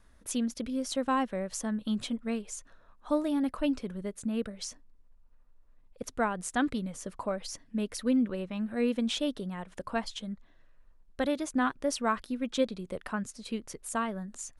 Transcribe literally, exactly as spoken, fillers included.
It seems to be a survivor of some ancient race, wholly unacquainted with its neighbors. Its broad stumpiness, of course, makes wind-waving or even shaking out of the question, but it is not this rocky rigidity that constitutes its silence.